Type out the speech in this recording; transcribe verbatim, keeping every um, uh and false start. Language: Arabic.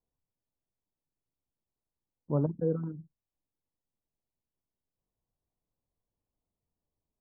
ولا انت ايه رايك؟